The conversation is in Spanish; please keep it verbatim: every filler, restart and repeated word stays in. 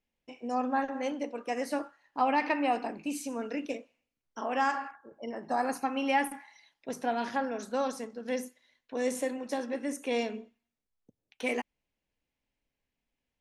Normalmente, porque adesso ahora ha cambiado tantísimo, Enrique. Ahora en todas las familias pues trabajan los dos, entonces puede ser muchas veces que, que